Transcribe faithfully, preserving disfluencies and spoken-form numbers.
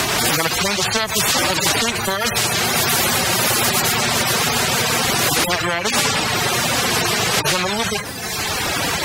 I'm going to clean the surface of the seat first. Not ready. Then a little bit